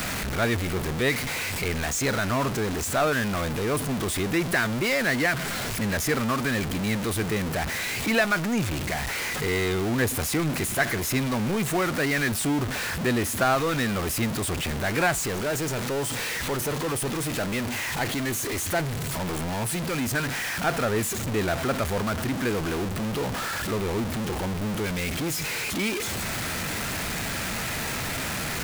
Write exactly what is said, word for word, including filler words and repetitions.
Radio Jicotepec, en la Sierra Norte del estado en el noventa y dos punto siete y también allá en la Sierra Norte en el quinientos setenta. Y La Magnífica, eh, una estación que está creciendo muy fuerte allá en el sur del estado en el novecientos ochenta. Gracias, gracias a todos por estar con nosotros y también a quienes están o nos sintonizan a través de la plataforma doble u doble u doble u punto lo de hoy punto com punto m x y